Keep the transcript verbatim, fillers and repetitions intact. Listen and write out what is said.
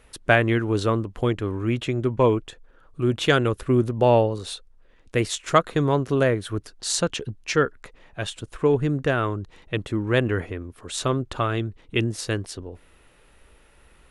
The Spaniard was on the point of reaching the boat. Luciano threw the balls. They struck him on the legs with such a jerk as to throw him down and to render him for some time insensible.